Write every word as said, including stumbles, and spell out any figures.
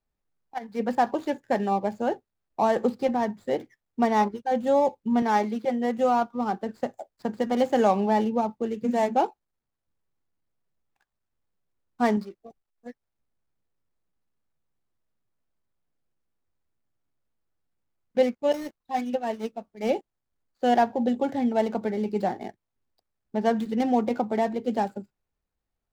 हाँ जी, बस आपको शिफ्ट करना होगा सर। और उसके बाद फिर मनाली का जो मनाली के अंदर जो आप वहां तक स, सबसे पहले सलोंग वैली वो आपको लेके जाएगा। हाँ जी। बिल्कुल ठंड वाले कपड़े। सर आपको बिल्कुल ठंड वाले कपड़े लेके जाने हैं। मतलब जितने मोटे कपड़े आप लेके जा सकते